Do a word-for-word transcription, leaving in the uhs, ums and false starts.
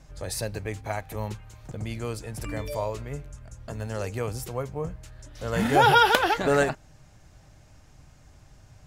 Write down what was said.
So I sent a big pack to him. The Migos Instagram followed me, and then they're like, "Yo, is this the white boy?" They're like, "Yo," they're like.